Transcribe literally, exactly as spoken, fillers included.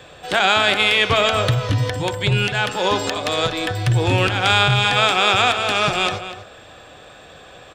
Saheb Govinda Pokhari Pune